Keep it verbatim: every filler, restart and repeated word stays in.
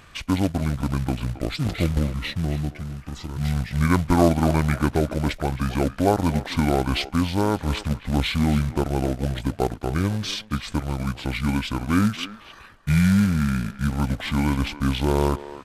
Després o per l'increment dels impostos? Com vulguis, no, no tinc preferència. Anirem per ordre una mica tal com es planteja el pla, reducció de la despesa, reestructuració interna d'alguns departaments, externalització de serveis i, i reducció de despesa